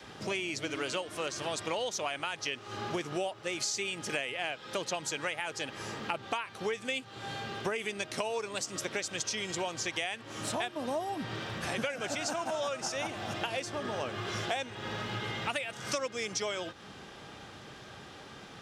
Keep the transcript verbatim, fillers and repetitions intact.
Pleased with the result first and foremost, but also I imagine with what they've seen today. Uh, Phil Thompson, Ray Houghton are back with me, braving the cold and listening to the Christmas tunes once again. It's Home um, Alone. It very much is Home Alone, see? That is Home Alone. Um, I think a thoroughly enjoyable